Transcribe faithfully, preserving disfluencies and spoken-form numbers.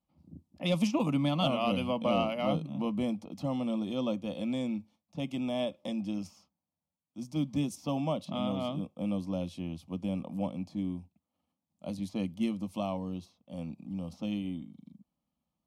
Jag förstår vad du menar. Okay. Ja, det var bara, yeah, ja. But, but being terminally ill like that. And then taking that and just... This dude did so much in, uh-huh. those, in those last years. But then wanting to, as you said, give the flowers and, you know, say...